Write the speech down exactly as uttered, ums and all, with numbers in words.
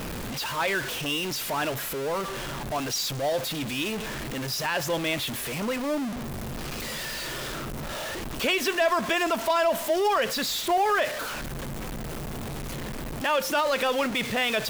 entire Cane's Final Four on the small T V in the Zaslow Mansion family room? Canes have never been in the Final Four. It's historic. Now, it's not like I wouldn't be paying a ton